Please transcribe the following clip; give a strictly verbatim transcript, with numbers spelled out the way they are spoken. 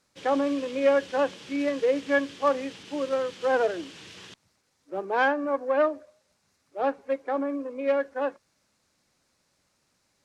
becoming the mere trustee and agent for his poorer brethren. The man of wealth thus becoming the mere trustee